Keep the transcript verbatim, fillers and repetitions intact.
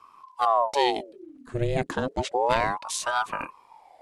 Indeed, could he accomplish where to suffer?